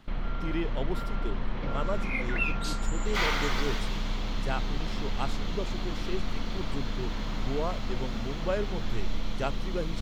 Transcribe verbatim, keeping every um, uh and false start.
তীরে অবস্থিত পানাজিতে একটি ছোট বন্দর রয়েছে, যা উনিশশো আশির দশকের শেষ দিক পর্যন্ত গোয়া এবং মুম্বাইয়ের মধ্যে যাত্রীবাহী